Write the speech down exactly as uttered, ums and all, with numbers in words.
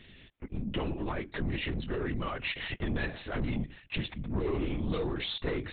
don't like commissions very much, and that's, I mean, just way lower stakes